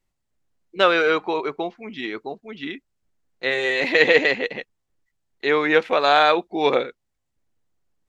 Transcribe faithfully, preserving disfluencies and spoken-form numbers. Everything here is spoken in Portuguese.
Não, eu, eu, co- eu confundi, eu confundi. É, eu ia falar o Corra.